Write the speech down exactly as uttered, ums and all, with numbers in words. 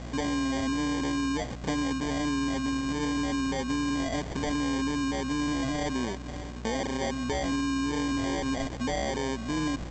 نورا يأتم بها النبيون الذين أسلموا للذين هادوا والربانيون والأحبار بما